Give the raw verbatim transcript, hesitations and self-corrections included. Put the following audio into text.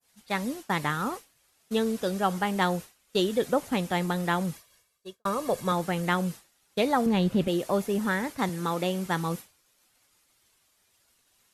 trắng và đỏ. Nhưng tượng rồng ban đầu chỉ được đúc hoàn toàn bằng đồng, chỉ có một màu vàng đồng, để lâu ngày thì bị oxy hóa thành màu đen và màu